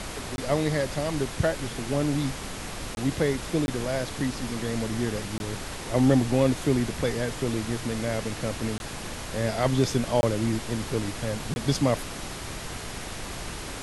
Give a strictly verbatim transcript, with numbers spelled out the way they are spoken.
I only had time to practice for one week. We played Philly the last preseason game of the year that year. I remember going to Philly to play at Philly against McNabb and company, and I was just in awe that we were in Philly. And this is my